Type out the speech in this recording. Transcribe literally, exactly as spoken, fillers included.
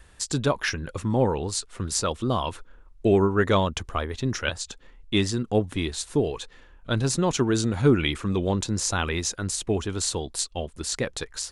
Deduction of morals from self-love or a regard to private interest is an obvious thought, and has not arisen wholly from the wanton sallies and sportive assaults of the skeptics.